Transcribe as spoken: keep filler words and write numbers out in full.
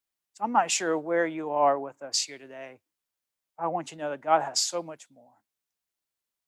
So I'm not sure where you are with us here today. I want you to know that God has so much more.